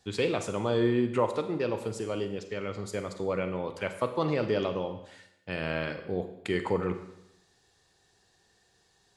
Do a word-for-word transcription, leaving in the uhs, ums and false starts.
du säger Lasse, de har ju draftat en del offensiva linjespelare som senaste åren och träffat på en hel del av dem. Eh, och Cordell